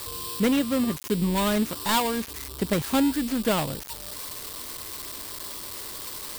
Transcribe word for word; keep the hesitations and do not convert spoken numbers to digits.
Many of them had stood in line for hours to pay hundreds of dollars.